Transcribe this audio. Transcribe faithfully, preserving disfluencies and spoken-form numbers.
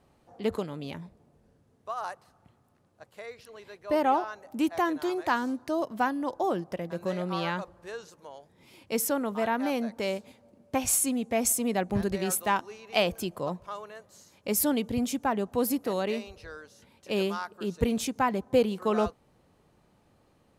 l'economia. Però di tanto in tanto vanno oltre l'economia e sono veramente pessimi, pessimi dal punto di vista etico e sono i principali oppositori e il principale pericolo